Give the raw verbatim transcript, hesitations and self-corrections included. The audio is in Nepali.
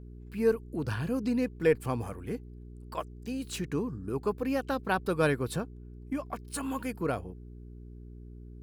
पियर उधारो दिने प्लेटफर्महरूले कति छिटो लोकप्रियता प्राप्त गरेको छ, यो अचम्मकै कुरा हो।